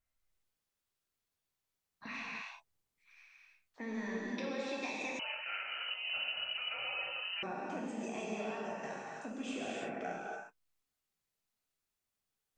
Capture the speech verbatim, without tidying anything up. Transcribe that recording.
嗯，你给我虚假宣呃，他自己爱捏拉的的，他不需要人帮。